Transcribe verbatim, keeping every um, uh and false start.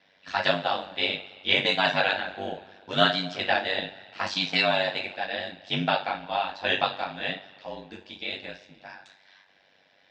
가정 가운데 예배가 살아나고 무너진 제단을 다시 세워야 되겠다는 긴박감과 절박감을 더욱 느끼게 되었습니다.